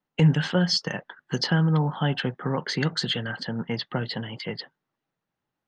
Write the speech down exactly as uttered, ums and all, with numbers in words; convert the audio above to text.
In the first step, the terminal hydroperoxy oxygen atom is protonated.